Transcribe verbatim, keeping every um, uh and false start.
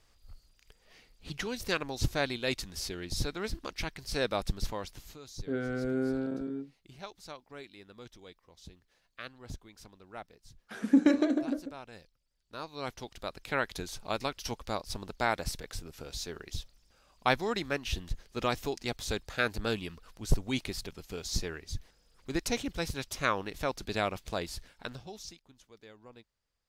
He joins the Animals fairly late in the series, so there isn't much I can say about him as far as the first series uh... is concerned. He helps out greatly in the motorway crossing and rescuing some of the rabbits. But that's about it. Now that I've talked about the characters, I'd like to talk about some of the bad aspects of the first series. I've already mentioned that I thought the episode Pandemonium was the weakest of the first series. With it taking place in a town, it felt a bit out of place, and the whole sequence where they are running